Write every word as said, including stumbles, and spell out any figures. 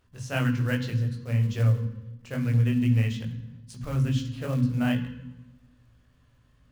The savage wretches, exclaimed Joe, trembling with indignation. Suppose they should kill him tonight.